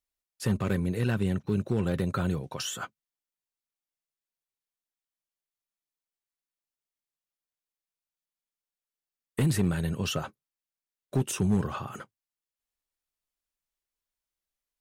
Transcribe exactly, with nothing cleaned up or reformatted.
sen paremmin elävien kuin kuolleidenkaan joukossa. Ensimmäinen osa. Kutsu murhaan.